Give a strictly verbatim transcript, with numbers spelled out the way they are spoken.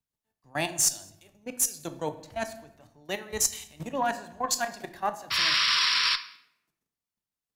grandson. It mixes the grotesque with the hilarious and utilizes more scientific concepts than